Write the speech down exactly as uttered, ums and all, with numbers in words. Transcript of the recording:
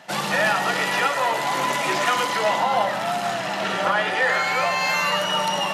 Yeah, look at Jumbo. He's coming to a halt right here.